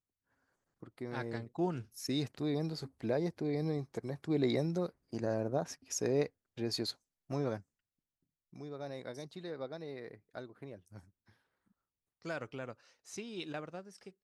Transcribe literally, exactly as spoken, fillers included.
Porque A me, Cancún. sí, estuve viendo sus playas, estuve viendo en internet, estuve leyendo y la verdad es que se ve precioso. Muy bacán. Muy bacán. eh, Acá en Chile, bacán es algo genial. Claro, claro. Sí, la verdad es que